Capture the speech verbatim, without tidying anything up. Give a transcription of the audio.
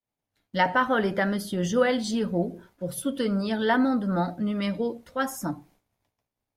La parole est à Monsieur Joël Giraud, pour soutenir l'amendement numéro trois cents.